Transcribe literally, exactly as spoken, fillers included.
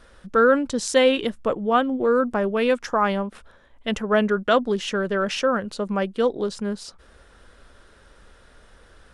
burned to say if but one word by way of triumph, and to render doubly sure their assurance of my guiltlessness.